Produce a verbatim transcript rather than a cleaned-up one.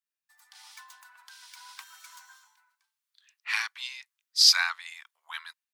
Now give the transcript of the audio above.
Happy, savvy women.